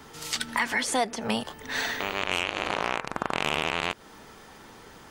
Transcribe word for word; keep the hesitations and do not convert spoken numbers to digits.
ever said to me.